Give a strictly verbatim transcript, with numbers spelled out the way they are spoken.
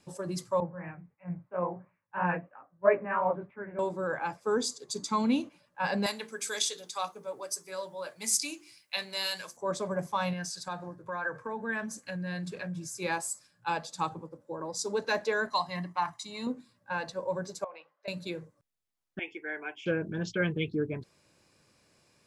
for these programs. And so uh, right now, I'll just turn it over uh, first to Tony uh, and then to Patricia to talk about what's available at Misty. And then, of course, over to Finance to talk about the broader programs, and then to M G C S uh, to talk about the portal. So with that, Derek, I'll hand it back to you, uh, to over to Tony. Thank you. Thank you very much, uh, Minister, and thank you again.